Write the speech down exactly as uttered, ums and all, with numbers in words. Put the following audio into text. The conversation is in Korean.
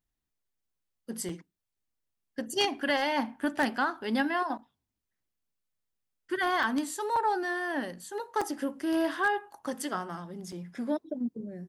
그치? 그치? 그래. 그렇다니까? 왜냐면, 그래. 아니, 수모로는, 수모까지 그렇게 할 것 같지가 않아. 왠지. 그거 정도는.